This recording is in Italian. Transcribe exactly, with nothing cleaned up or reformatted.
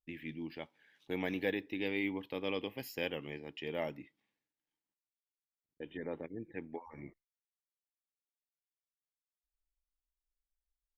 di fiducia. Quei manicaretti che avevi portato alla tua festa erano esagerati, esageratamente buoni.